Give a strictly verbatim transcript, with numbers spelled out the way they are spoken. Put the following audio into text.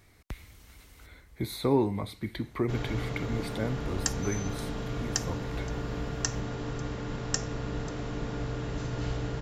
His soul must be too primitive to understand those things, he thought.